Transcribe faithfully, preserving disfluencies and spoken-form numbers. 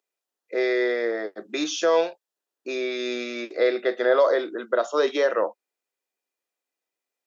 eh, Vision y el que tiene lo, el, el brazo de hierro.